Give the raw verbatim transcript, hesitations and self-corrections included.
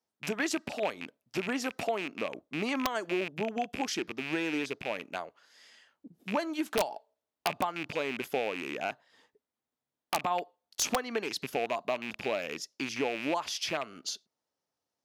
there is a point. There is a point, though. Me and Mike will will will push it, but there really is a point now. When you've got a band playing before you, yeah, about twenty minutes before that band plays is your last chance